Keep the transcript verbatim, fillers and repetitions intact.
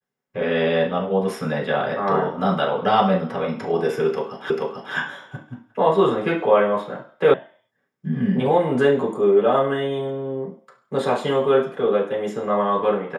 えー、なるほどっすね。じゃあ、えっと、はい。なんだろう、ラーメンのために遠出するとか、とか。あ、そうですね。結構ありますね。てか、うん。日本全国ラーメンの写真を送られてくれば大体店の名前わかるみたいな。